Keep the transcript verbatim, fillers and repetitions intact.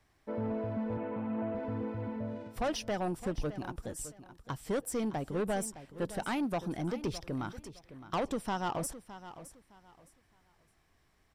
Vollsperrung für Brückenabriss. A vierzehn bei Gröbers wird für ein Wochenende dicht gemacht. Autofahrer aus